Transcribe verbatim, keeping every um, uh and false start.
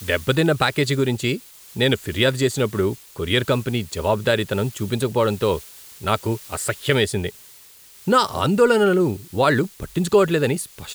దెబ్బతిన్న ప్యాకేజీ గురించి నేను ఫిర్యాదు చేసినప్పుడు కొరియర్ కంపెనీ జవాబుదారీతనం చూపించకపోవడంతో నాకు అసహ్యమేసింది. నా ఆందోళనలను వాళ్ళు పట్టించుకోవట్లేదని స్పష్టం.